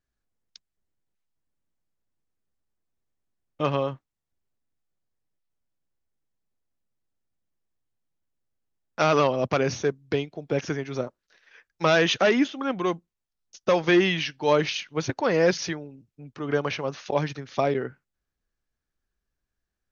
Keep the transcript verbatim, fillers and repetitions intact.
Aham. Ah, não, ela parece ser bem complexa de usar. Mas aí isso me lembrou. Talvez goste. Você conhece um, um programa chamado Forged in Fire?